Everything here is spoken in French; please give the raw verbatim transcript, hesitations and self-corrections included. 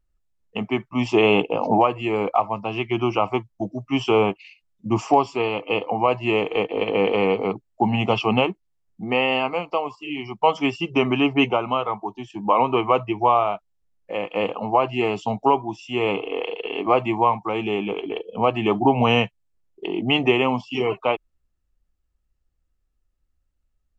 un peu plus, euh, on va dire, avantagé que d'autres, avec beaucoup plus euh, de force, euh, on va dire, euh, euh, euh, communicationnelle. Mais en même temps aussi, je pense que si Dembélé veut également remporter ce ballon, il va devoir, euh, euh, on va dire, son club aussi euh, euh, va devoir employer les, les, les, on va dire, les gros moyens. Et mine de rien aussi, euh,